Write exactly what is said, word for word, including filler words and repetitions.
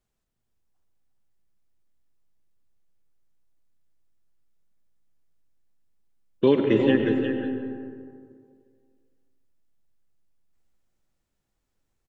Doğru, kesinlikle.